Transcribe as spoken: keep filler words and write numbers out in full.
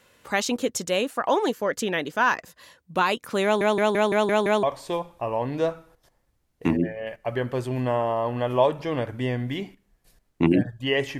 Impression kit today for only fourteen ninety-five. Byte Clear Corso a Londra. Mm-hmm. Eh, abbiamo preso una, un alloggio, un Airbnb, mm-hmm. eh, dieci